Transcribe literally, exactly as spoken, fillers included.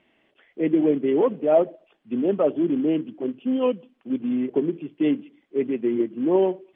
And when they walked out, the members who remained continued with the committee stage, and they had no